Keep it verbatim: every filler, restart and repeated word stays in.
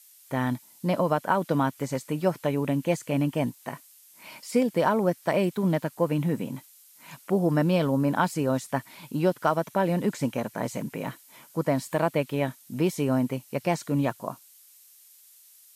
ne ovat automaattisesti johtajuuden keskeinen kenttä. Silti aluetta ei tunneta kovin hyvin. Puhumme mieluummin asioista, jotka ovat paljon yksinkertaisempia, kuten strategia, visiointi ja käskynjako.